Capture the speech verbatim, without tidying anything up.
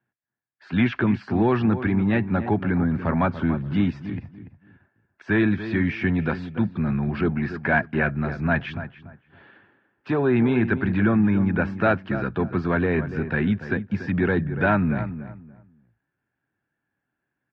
Слишком сложно применять накопленную информацию в действии. Цель все еще недоступна, но уже близка и однозначна. Тело имеет определенные недостатки, зато позволяет затаиться и собирать данные.